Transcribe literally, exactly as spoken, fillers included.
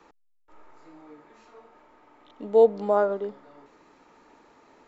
боб марли